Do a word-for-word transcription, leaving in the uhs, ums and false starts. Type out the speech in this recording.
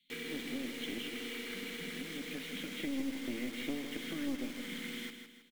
There's just such an emptiness here to find it.